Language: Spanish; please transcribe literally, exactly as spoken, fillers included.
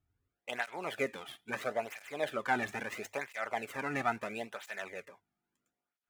En algunos guetos, las organizaciones locales de resistencia organizaron levantamientos en el gueto.